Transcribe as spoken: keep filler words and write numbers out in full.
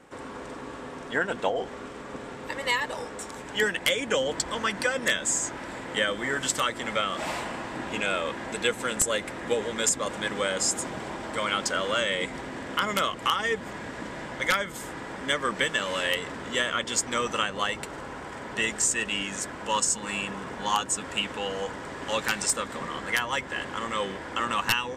You're an adult? I'm an adult. You're an adult? Oh my goodness. Yeah, we were just talking about, you know, the difference, like what we'll miss about the Midwest going out to L A. I don't know. I've, like I've never been to L A, yet I just know that I like big cities, bustling, lots of people, all kinds of stuff going on. Like I like that. I don't know. I don't know how